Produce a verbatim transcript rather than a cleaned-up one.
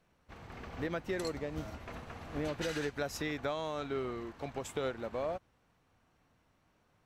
Les matières organiques, on est en train de les placer dans le composteur là-bas.